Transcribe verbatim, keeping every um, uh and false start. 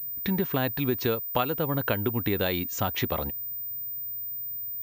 ിന്റെ ഫ്ളാറ്റിൽ വെച്ച് പലതവണ കണ്ടുമുട്ടിയതായി സാക്ഷി പറഞ്ഞു.